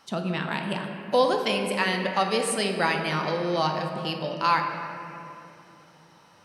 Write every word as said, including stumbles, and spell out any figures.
talking about right here. All the things, and obviously right now a lot of people are